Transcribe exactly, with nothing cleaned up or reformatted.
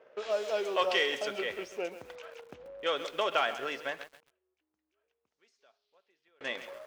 I, I will okay, die. It's okay. one hundred percent. Yo, no, no die, please, man. Vista, what is your name?